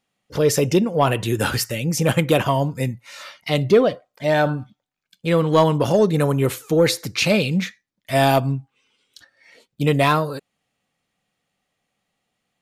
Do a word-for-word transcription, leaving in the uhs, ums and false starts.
place I didn't want to do those things, you know, and get home and, and do it. Um, you know, and lo and behold, you know, when you're forced to change, um, you know, now